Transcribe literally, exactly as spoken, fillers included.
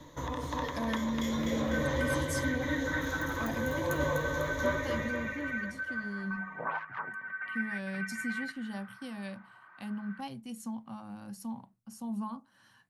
Hem, effectivement, heu, avec le recul, je me dis que que, heu, toutes ces choses que j'ai appris, heu, elles n'ont pas été sans, heu, sans sans vain.